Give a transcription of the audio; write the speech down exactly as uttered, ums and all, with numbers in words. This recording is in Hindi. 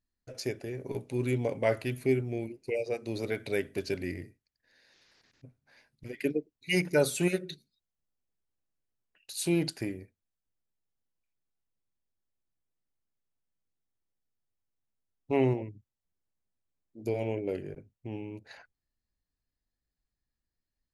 अच्छे थे वो पूरी, बाकी फिर मूवी थोड़ा सा दूसरे ट्रैक पे चली गई। लेकिन वो ठीक था, स्वीट, स्वीट थी। हम्म। दोनों लगे। हम्म।